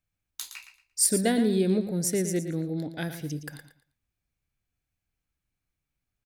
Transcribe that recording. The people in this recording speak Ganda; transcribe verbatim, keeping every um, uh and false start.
Sudan y'emu ku nsi ez'eddungu mu Africa.